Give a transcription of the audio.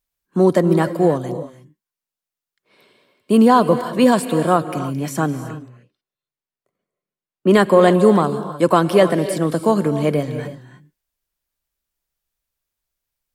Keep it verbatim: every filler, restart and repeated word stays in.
Muuten minä kuolen. Niin Jaakob vihastui Raakeliin ja sanoi, minäkö olen Jumala, joka on kieltänyt sinulta kohdun hedelmän?